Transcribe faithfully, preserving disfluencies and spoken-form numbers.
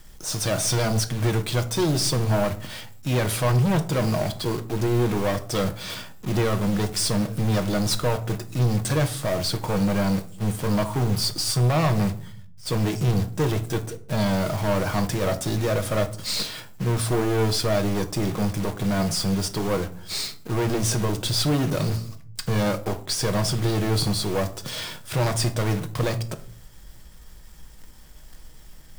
så att säga svensk byråkrati som har erfarenheter av NATO, och det är ju då att eh, i det ögonblick som medlemskapet inträffar så kommer en informationstsunami som vi inte riktigt eh, har hanterat tidigare, för att nu får ju Sverige tillgång till dokument som det står releasable to Sweden, eh, och sedan så blir det ju som så att från att sitta vid på läktaren